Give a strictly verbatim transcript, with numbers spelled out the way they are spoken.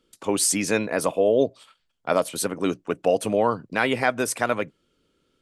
postseason as a whole. I thought specifically with, with Baltimore. Now you have this kind of a